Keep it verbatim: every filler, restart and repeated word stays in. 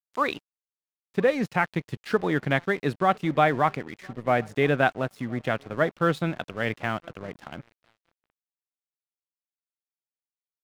free. Today's tactic to triple your connect rate is brought to you by RocketReach, who provides data that lets you reach out to the right person at the right account at the right time.